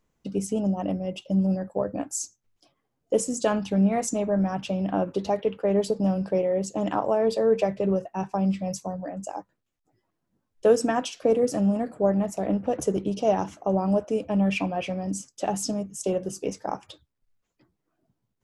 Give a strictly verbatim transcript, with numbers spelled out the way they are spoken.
to be seen in that image in lunar coordinates. This is done through nearest neighbor matching of detected craters with known craters, and outliers are rejected with affine transform ransack. Those matched craters and lunar coordinates are input to the E K F along with the inertial measurements to estimate the state of the spacecraft.